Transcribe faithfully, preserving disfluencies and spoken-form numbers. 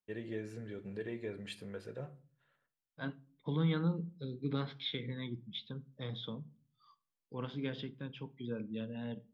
Yeri gezdim diyordun. Nereye gezmiştin mesela? Ben Polonya'nın e, Gdansk şehrine gitmiştim en son. Orası gerçekten çok güzeldi. Yani eğer